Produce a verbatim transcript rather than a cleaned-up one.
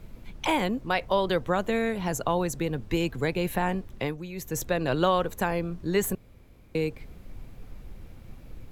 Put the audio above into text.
And my older brother has always been a big reggae fan, and we used to spend a lot of time listening to reggae.